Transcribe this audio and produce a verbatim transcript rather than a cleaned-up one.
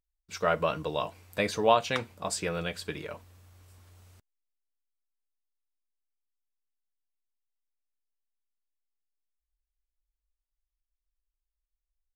subscribe button below. Thanks for watching. I'll see you in the next video.